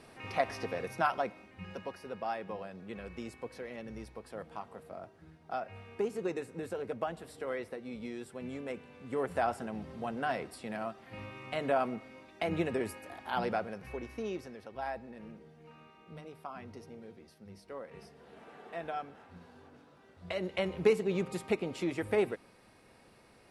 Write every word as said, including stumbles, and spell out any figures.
text of it. It's not like the books of the Bible and, you know, these books are in and these books are apocrypha. Uh, basically, there's, there's like a bunch of stories that you use when you make your Thousand and One Nights, you know. And, um, and you know, there's Ali Baba and the Forty Thieves, and there's Aladdin, and many fine Disney movies from these stories. And, um, and, and basically, you just pick and choose your favorite.